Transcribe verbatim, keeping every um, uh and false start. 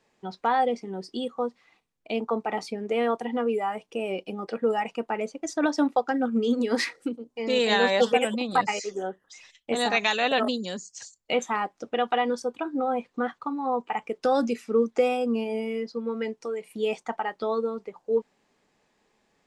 los padres, en los hijos, en comparación de otras navidades que en otros lugares que parece que solo se enfocan los niños. en, Sí, en los es de los niños. Para ellos. En el regalo de los niños. Exacto, pero para nosotros no, es más como para que todos disfruten, es un momento de fiesta para todos, de justo.